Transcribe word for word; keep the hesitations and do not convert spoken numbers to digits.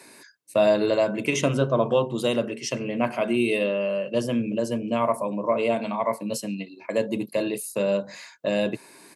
فالابلكيشن زي طلبات وزي الابلكيشن اللي ناجحه دي، آه، لازم لازم نعرف، او من رايي يعني نعرف الناس ان الحاجات دي بتكلف، آه، آه،